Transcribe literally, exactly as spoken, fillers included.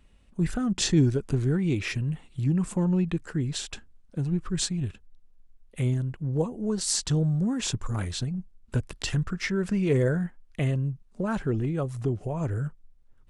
We found, too, that the variation uniformly decreased as we proceeded. And what was still more surprising, that the temperature of the air, and latterly of the water,